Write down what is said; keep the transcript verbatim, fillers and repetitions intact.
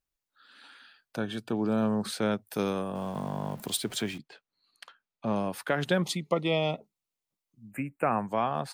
Takže to budeme muset uh, prostě přežít. Uh, v každém případě vítám vás